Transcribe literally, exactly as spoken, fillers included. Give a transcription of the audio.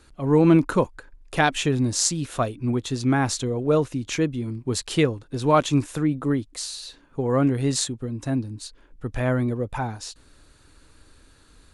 A Roman cook, captured in a sea fight in which his master, a wealthy tribune, was killed, is watching three Greeks, who are under his superintendence, preparing a repast.